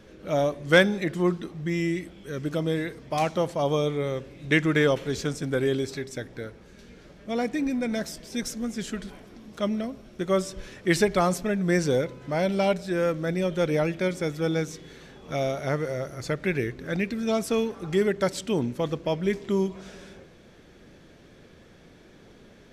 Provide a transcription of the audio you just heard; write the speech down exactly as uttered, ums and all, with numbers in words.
uh, when it would be uh, become a part of our uh, day-to-day operations in the real estate sector? Well, I think in the next six months it should come down, because it's a transparent measure. By and large, uh, many of the realtors as well as uh, have uh, accepted it, and it will also give a touchstone for the public to